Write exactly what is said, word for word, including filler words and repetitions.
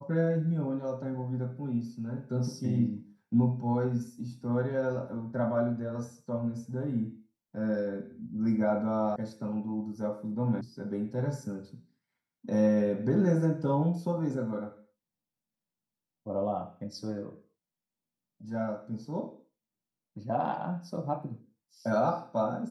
própria Hermione ela está envolvida com isso, né? Tanto que Sim. no pós-história ela- o trabalho dela se torna esse daí, é, ligado à questão do- dos elfos domésticos. É bem interessante. É, beleza, então, sua vez agora. Bora lá, quem sou eu? Já pensou? Já, sou rápido. É, rapaz,